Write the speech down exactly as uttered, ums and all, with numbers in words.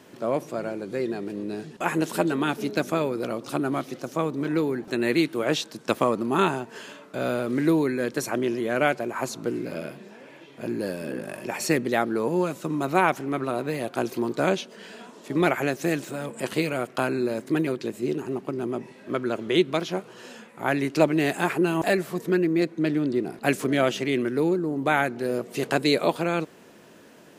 توفر لدينا من احنا دخلنا معه في تفاوض راهو دخلنا معه في تفاوض من الاول. انا ريت وعشت التفاوض معها من الاول تسعة مليارات على حسب ال الحساب اللي عمله هو، ثم ضاعف المبلغ هذا قال ثمانية عشر، في مرحلة ثالثة أخيرة قال ثمانية وثلاثين. احنا قلنا مبلغ بعيد برشا على اللي طلبناه احنا ألف وثمانمائة مليون دينار، ألف ومائة وعشرين من الأول، ومن بعد في قضية أخرى